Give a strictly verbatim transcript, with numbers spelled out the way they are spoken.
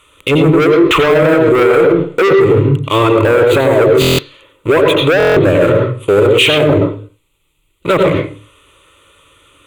In the twelve were open on earth's outs. What was there for a channel? Nothing.